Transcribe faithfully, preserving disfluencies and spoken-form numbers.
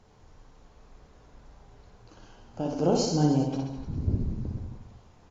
Подбрось монету.